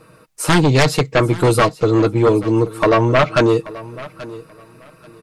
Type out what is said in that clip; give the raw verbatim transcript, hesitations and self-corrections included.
Sanki gerçekten bir göz altlarında bir yorgunluk falan var. Hani